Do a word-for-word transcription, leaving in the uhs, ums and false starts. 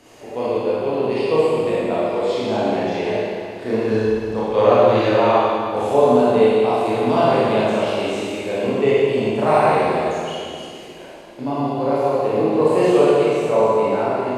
cu conducătorul, deci tot student a fost și în anii aceia, când doctoratul era o formă de afirmare în viața științifică, nu de intrare în viața științifică. M-am bucurat foarte mult, profesor extraordinar,